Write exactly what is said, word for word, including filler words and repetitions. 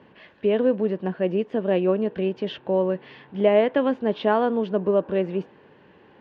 Первый будет находиться в районе третьей школы. Для этого сначала нужно было произвести